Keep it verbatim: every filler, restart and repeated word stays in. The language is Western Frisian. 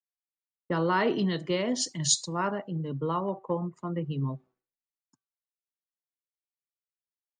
Hja lei yn it gers en stoarde yn de blauwe kom fan de himel.